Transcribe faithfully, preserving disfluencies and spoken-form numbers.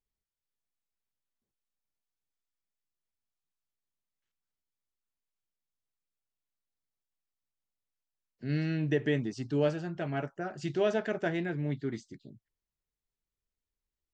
Mm, depende, si tú vas a Santa Marta, si tú vas a Cartagena es muy turístico.